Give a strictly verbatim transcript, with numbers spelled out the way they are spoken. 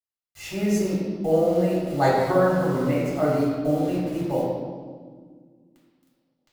She is the only, like her and her roommates are the only people